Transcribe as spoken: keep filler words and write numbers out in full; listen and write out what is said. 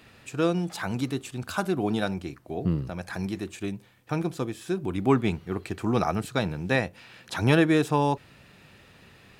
대출은 장기 대출인 카드론이라는 게 있고 음. 그다음에 단기 대출인 현금 서비스, 뭐 리볼빙 이렇게 둘로 나눌 수가 있는데 작년에 비해서